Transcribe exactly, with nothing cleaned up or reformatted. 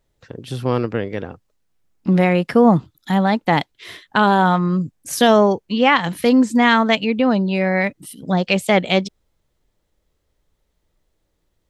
I just want to bring it up. Very cool. I like that. Um, so yeah, things now that you're doing, you're like I said,